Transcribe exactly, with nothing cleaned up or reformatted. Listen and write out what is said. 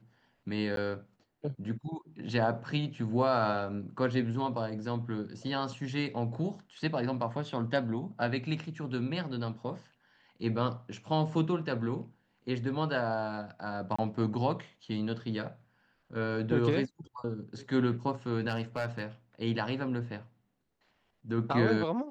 Mais euh, du coup, j'ai appris, tu vois, à- quand j'ai besoin, par exemple, s'il y a un sujet en cours, tu sais, par exemple, parfois sur le tableau, avec l'écriture de merde d'un prof, eh ben, je prends en photo le tableau et je demande à, à, par exemple, Grok, qui est une autre I A, euh, de Ok. résoudre euh, ce que le prof euh, n'arrive pas à faire. Et il arrive à me le faire. Donc, Ah ouais, euh, vraiment?